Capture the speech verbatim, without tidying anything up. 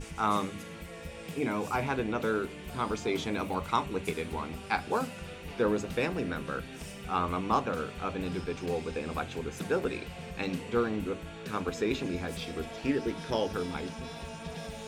Um, you know, I had another conversation, a more complicated one, at work. There was a family member, um, a mother of an individual with an intellectual disability, and during the conversation we had, she repeatedly called her my